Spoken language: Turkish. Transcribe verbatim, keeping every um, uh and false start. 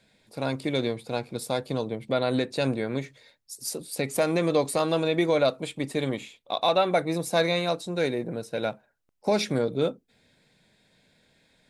Tranquilo diyormuş. Tranquilo sakin ol diyormuş. Ben halledeceğim diyormuş. S- seksende mi doksanda mı ne bir gol atmış bitirmiş. A- Adam bak bizim Sergen Yalçın da öyleydi mesela. Koşmuyordu.